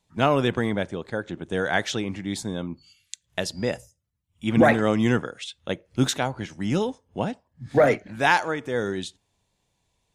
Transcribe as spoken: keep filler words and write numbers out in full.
not only are they bringing back the old characters, but they're actually introducing them as myth, even right. in their own universe. Like, Luke Skywalker's real? What? Right. That right there is